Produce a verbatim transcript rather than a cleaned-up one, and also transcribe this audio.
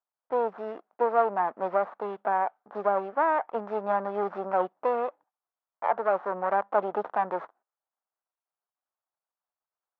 ステージデザイナー目指していた時代はエンジニアの友人がいてアドバイスをもらったりできたんです